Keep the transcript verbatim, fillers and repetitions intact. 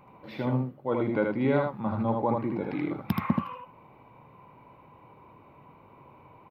Acción cualitativa más no cuantitativa.